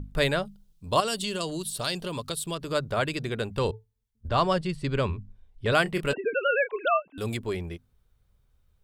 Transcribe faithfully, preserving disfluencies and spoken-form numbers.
పైన బాలాజీరావు సాయంత్రం అకస్మాత్తుగా దాడికి దిగడంతో దామాజీ శిబిరం ఎలాంటి ప్రతిఘటన లేకుండా లొంగిపోయింది.